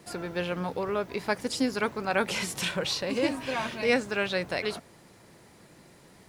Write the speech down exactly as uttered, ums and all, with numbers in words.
Sobie bierzemy urlop i faktycznie z roku na rok jest drożej. Jest drożej. Jest drożej, tak.